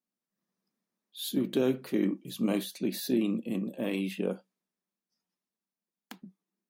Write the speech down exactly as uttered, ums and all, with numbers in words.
Sudoku is mostly seen in Asia.